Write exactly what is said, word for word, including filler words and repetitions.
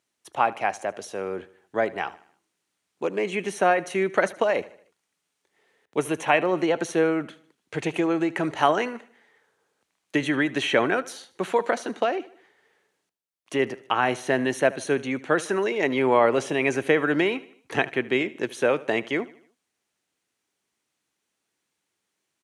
this podcast episode right now? What made you decide to press play? Was the title of the episode particularly compelling? Did you read the show notes before pressing play? Did I send this episode to you personally and you are listening as a favor to me? That could be. If so, thank you.